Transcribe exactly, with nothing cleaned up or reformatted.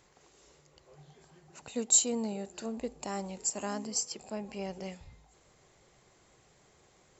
включи на ютубе танец радости победы